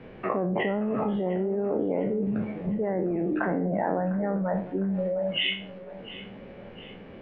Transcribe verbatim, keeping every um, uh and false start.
Kwon Zaiyou yari yarirukanye abanyamadini benshi